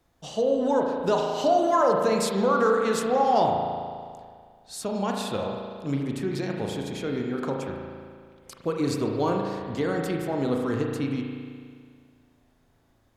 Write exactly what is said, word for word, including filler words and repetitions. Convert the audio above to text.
The whole world, the whole world thinks murder is wrong. So much so, let me give you two examples just to show you in your culture. What is the one guaranteed formula for a hit T V